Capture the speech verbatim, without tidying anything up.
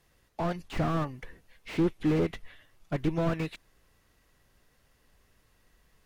On "Charmed", she played a demonic